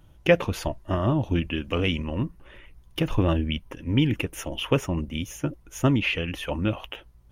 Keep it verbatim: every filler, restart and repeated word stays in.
quatre cent un rue de Brémond, quatre-vingt-huit mille quatre cent soixante-dix Saint-Michel-sur-Meurthe